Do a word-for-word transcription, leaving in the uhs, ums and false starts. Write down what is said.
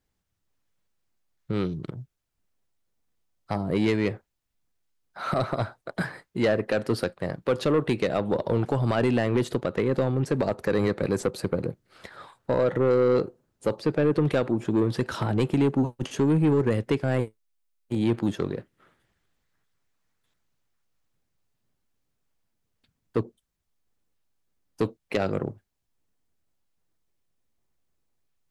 हम्म। हाँ ये भी है। हाँ यार कर तो सकते हैं, पर चलो ठीक है, अब उनको हमारी लैंग्वेज तो पता ही है, तो हम उनसे बात करेंगे पहले, सबसे पहले। और अ, सबसे पहले तुम क्या पूछोगे उनसे, खाने के लिए पूछोगे कि वो रहते कहाँ है, ये पूछोगे? तो तो क्या करोगे?